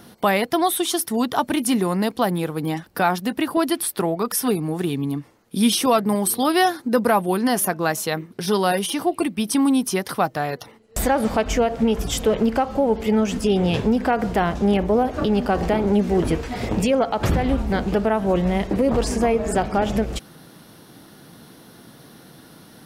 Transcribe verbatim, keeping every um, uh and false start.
Поэтому существует определенное планирование. Каждый приходит строго к своему времени. Еще одно условие – добровольное согласие. Желающих укрепить иммунитет хватает. Сразу хочу отметить, что никакого принуждения никогда не было и никогда не будет. Дело абсолютно добровольное. Выбор стоит за каждым.